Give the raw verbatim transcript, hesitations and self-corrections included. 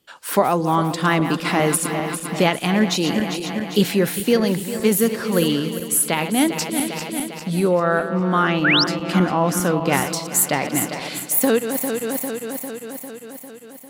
for a long time, because that energy, if you're feeling physically stagnant, your mind can also get stagnant. So